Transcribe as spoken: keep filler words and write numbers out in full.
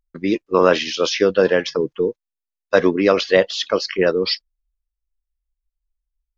servir la legislació de drets d'autor per obrir els drets que els creadors